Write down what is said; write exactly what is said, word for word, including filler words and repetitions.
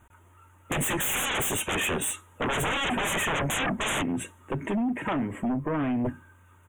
It seems so suspicious that there's any information about brains that didn't come from a brain.